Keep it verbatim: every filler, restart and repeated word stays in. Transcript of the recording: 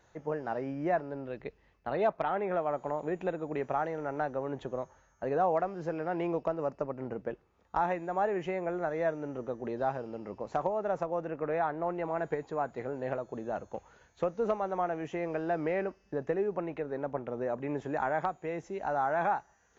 இப்போ நிறைய இருந்துட்டு இருக்கு. நிறைய பிராணிகளை வளர்க்கணும், வீட்டுல இருக்கக்கூடிய பிராணிகளை நல்லா கவனிச்சுக்கிறோம். அதுக்கு ஏதாவது உடம்பு சரியில்லைன்னா நீங்க உட்காந்து வருத்தப்பட்டு இருப்பேன். ஆக இந்த மாதிரி விஷயங்கள் நிறைய இருந்துட்டு இருக்கக்கூடியதாக இருந்துட்டு இருக்கும். சகோதர சகோதரிகளுடைய அந்யோன்யமான பேச்சுவார்த்தைகள் நிகழக்கூடியதா இருக்கும். சொத்து சம்பந்தமான விஷயங்கள்ல மேலும் இதை தெளிவு பண்ணிக்கிறது என்ன பண்றது அப்படின்னு சொல்லி அழகா பேசி அதை அழகா